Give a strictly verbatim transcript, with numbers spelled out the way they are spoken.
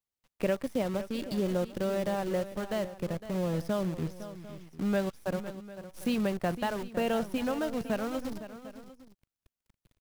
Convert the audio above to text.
creo que se llama así, y el otro era Left four Dead, que era como de zombies. Me gustaron, sí, me encantaron, pero sí no me gustaron los